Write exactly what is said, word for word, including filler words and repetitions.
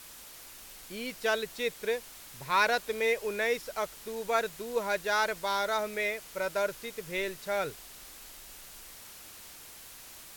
ई चलचित्र भारतमे उन्नैस अक्टूबर दू हजार बारहमे प्रदर्शित भेल छल।